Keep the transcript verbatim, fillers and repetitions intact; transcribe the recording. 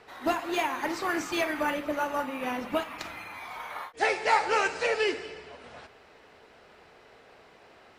But yeah, I just want to see everybody because I love you guys. But take that, little Jimmy!